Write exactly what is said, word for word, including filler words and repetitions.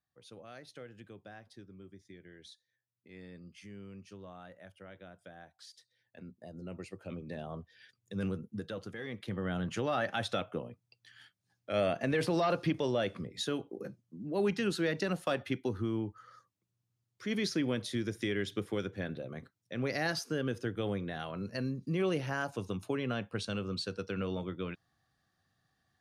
So I started to go back to the movie theaters in June, July, after I got vaxxed and, and the numbers were coming down. And then when the Delta variant came around in July, I stopped going. Uh, and there's a lot of people like me. So what we did was we identified people who previously went to the theaters before the pandemic, and we asked them if they're going now. And, and nearly half of them, forty-nine percent of them, said that they're no longer going.